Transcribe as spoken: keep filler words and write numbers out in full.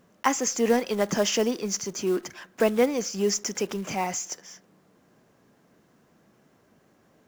As a student in a tertiary institute, Brandon is used to taking tests.